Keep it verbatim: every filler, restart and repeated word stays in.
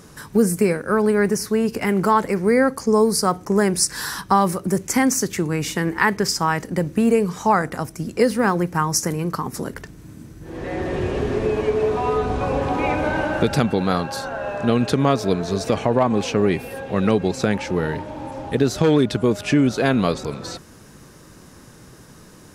was there earlier this week and got a rare close-up glimpse of the tense situation at the site, the beating heart of the Israeli-Palestinian conflict. The Temple Mount, known to Muslims as the Haram al-Sharif, or Noble Sanctuary. It is holy to both Jews and Muslims.